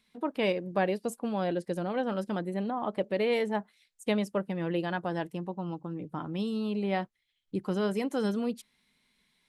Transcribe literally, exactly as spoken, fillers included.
porque varios, pues, como de los que son hombres son los que más dicen, no, qué pereza, es que a mí es porque me obligan a pasar tiempo como con mi familia y cosas así, entonces es muy